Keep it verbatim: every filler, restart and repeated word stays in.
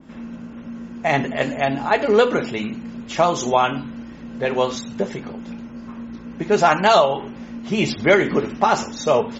And, and, and I deliberately chose one that was difficult, because I know he's very good at puzzles. So